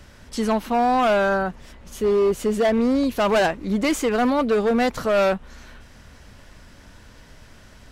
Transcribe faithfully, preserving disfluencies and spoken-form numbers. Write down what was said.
Petits-enfants, euh, ses, ses amis, enfin voilà. L'idée c'est vraiment de remettre... Euh,